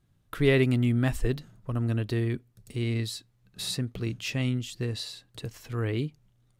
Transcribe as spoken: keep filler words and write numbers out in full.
creating a new method, what I'm going to do is simply change this to three,